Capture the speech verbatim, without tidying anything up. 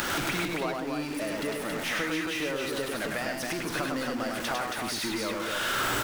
people I meet at different trade shows, different events, people coming into my photography studio.